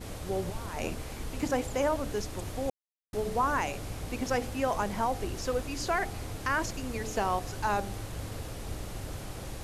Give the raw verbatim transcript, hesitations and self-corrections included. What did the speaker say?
Well, why? Because I failed at this before. Well, why? Because I feel unhealthy. So if you start asking yourselves, um,